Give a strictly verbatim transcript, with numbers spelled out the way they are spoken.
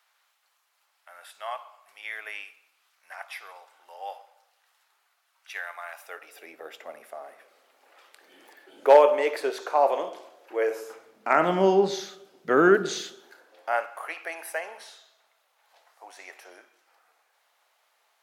And it's not merely natural law. Jeremiah thirty-three verse twenty-five. God makes his covenant with animals, birds, and creeping things. Hosea two.